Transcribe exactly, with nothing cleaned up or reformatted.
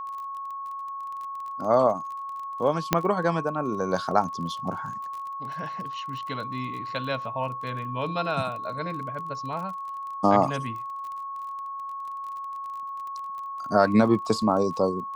آه، هو مش مجروح جامد أنا ال اللي خلعت مش حوار حاجة. مش مشكلة دي خلّيها في حوار تاني، المهم أنا الأغاني اللي باحب أسمعها آه. أجنبي. أجنبي بتسمع إيه طيب؟